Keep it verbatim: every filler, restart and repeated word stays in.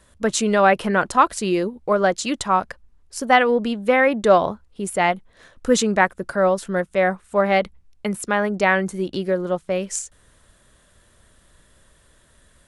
"But you know I cannot talk to you, or let you talk, so that it will be very dull," he said, pushing back the curls from her fair forehead and smiling down into the eager little face.